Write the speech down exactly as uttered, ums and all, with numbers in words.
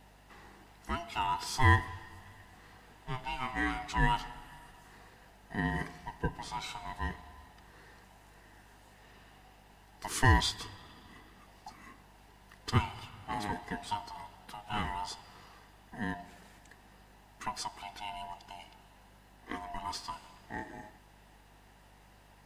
Thank you. So, I really, really enjoyed uh, the proposition of it. The first take as what goes into the areas, um, principally dealing with the animalistic. Mm-hmm.